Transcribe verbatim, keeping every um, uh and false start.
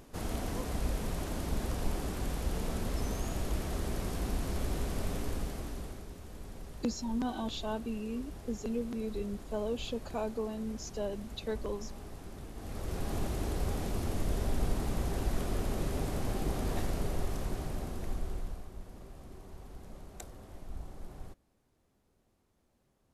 Usama al-Shabi is interviewed in fellow Chicagoan stud Turkle's